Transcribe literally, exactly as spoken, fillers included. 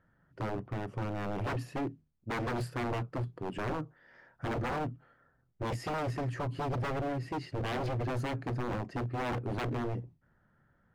Avrupa'ya falan hepsi belli bir standartta futbolcu ama hani bunun nesil nesil çok iyi gidebilmesi için bence biraz hakikaten altyapıya özellikle